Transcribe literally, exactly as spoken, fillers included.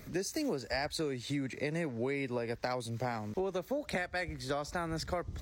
This thing was absolutely huge, and it weighed like a thousand pounds. But with a full catback exhaust on this car,